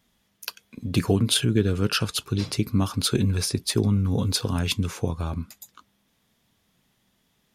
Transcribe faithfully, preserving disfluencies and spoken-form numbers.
Die Grundzüge der Wirtschaftspolitik machen zu Investitionen nur unzureichende Vorgaben.